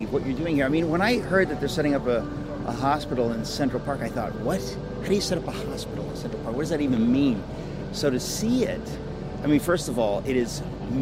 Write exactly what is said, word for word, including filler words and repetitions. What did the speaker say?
What you're doing here, I mean, when I heard that they're setting up a, a hospital in Central Park, I thought, what? How do you set up a hospital in Central Park? What does that even mean? So to see it, I mean, first of all, it is